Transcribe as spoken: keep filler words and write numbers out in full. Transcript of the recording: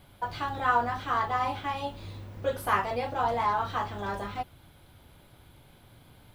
ทางเรานะคะได้ให้ปรึกษากันเรียบร้อยแล้วค่ะทางเราจะให้